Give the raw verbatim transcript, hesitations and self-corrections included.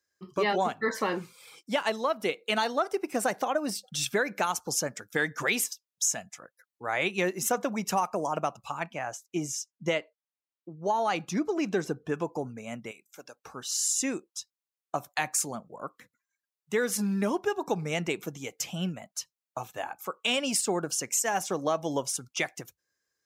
Book yeah, one. The first one. Yeah, I loved it. And I loved it because I thought it was just very gospel-centric, very grace-centric, right? You know, it's something we talk a lot about the podcast is that while I do believe there's a biblical mandate for the pursuit of excellent work, there's no biblical mandate for the attainment of that, for any sort of success or level of subjective